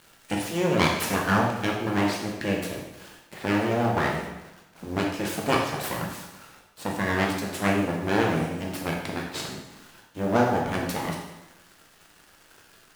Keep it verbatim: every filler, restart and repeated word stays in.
The feelings are all admiration beauty, carry away, and make you forget yourself, so far as to train of marrying into recollection. You will repent it.